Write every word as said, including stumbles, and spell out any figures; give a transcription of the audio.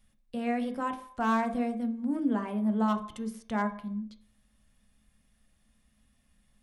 Ere he got farther, the moonlight in the loft was darkened.